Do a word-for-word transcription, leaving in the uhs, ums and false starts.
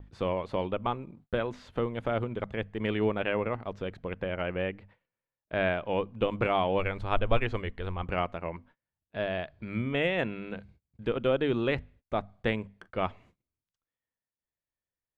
så sålde man päls för ungefär hundratrettio miljoner euro, alltså exportera iväg. Eh, och de bra åren så hade det varit så mycket som man pratar om. Eh, men då, då är det ju lätt att tänka